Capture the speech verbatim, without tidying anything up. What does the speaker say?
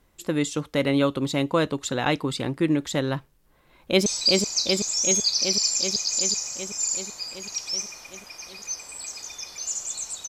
ystävyyssuhteiden joutumiseen koetukselle aikuisiän kynnyksellä. Ensi, ensi, ensi, ensi, ensi, ensi, ensi, ensi, ensi, ensi, ensi, ensi, ensi.